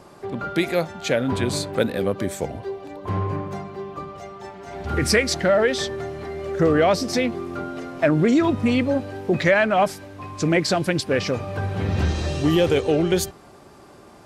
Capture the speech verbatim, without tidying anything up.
to bigger challenges than ever before. It takes courage, curiosity, and real people who care enough to make something special. We are the oldest